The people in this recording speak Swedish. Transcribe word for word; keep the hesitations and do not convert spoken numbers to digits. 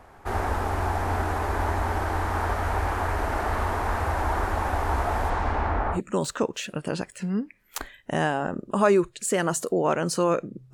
hypnoscoach rättare sagt. Mm. Eh, har gjort senaste åren så